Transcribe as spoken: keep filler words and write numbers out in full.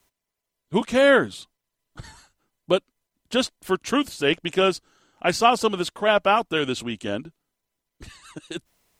Who cares? But just for truth's sake, because I saw some of this crap out there this weekend, it,